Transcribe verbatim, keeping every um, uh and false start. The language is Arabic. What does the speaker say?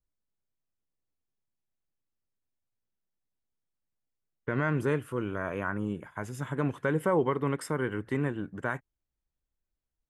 تمام زي الفل، يعني حاسسها حاجة مختلفة وبرضه نكسر الروتين ال- بتاع